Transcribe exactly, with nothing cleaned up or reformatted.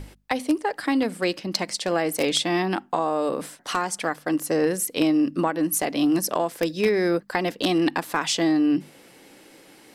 I think that kind of recontextualization of past references in modern settings, or for you, kind of in a fashion